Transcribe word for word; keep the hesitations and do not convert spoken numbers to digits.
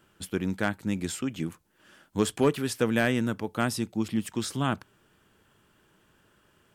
сторінках книги Суддів Господь виставляє на показ якусь людську слабкість.